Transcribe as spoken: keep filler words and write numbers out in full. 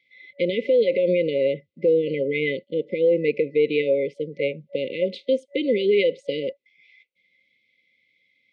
And I feel like I'm going to go on a rant. I'll probably make a video or something, but I've just been really upset.